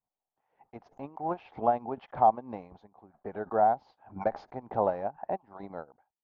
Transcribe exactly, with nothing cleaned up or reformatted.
Its English language common names include bittergrass, Mexican calea, and dreamherb.